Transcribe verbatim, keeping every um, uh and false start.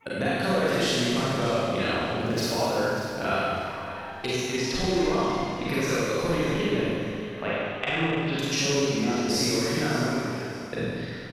that cohabitation you talk about, you know, with his father, uh, is is totally wrong. Because according to Newman, like, everyone just chose not to see or hear him.